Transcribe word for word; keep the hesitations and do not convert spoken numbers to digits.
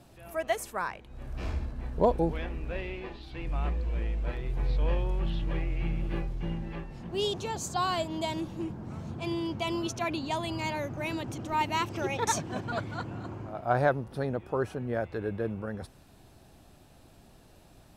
for this ride. Whoa. When they see my playmate so sweet. We just saw it and then and then we started yelling at our grandma to drive after it. I haven't seen a person yet that it didn't bring us